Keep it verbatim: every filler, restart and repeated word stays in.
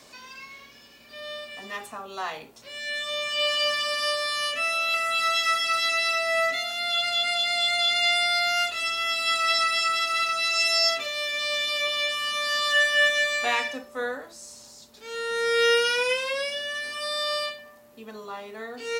And that's how light. Back to first. Even lighter.